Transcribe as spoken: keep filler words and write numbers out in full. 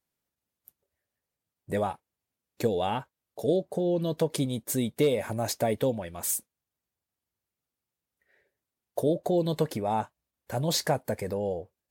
では、今日は高校の時について話したいと思います。高校の時は楽しかったけど、